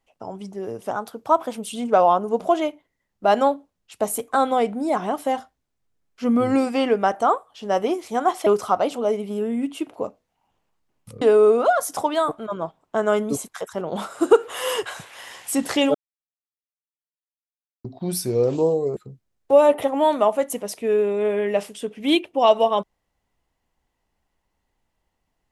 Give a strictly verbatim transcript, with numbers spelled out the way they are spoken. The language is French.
J'avais envie de faire un truc propre et je me suis dit, je vais avoir un nouveau projet. Bah non, je passais un an et demi à rien faire. Je me Mm. levais le matin, je n'avais rien à faire au travail, je regardais des vidéos YouTube, quoi. Euh, ah, c'est trop bien. Non, non, un an et demi, c'est très très long. C'est très long. Du coup, c'est vraiment. euh, Ouais, clairement, mais en fait, c'est parce que la fonction publique, pour avoir un